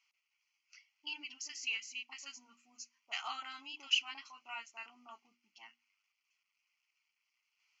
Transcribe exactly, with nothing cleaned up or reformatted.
این ویروس سیاسی پس از نفوذ به آرامی دشمن خود را از درون نابود می‌کرد.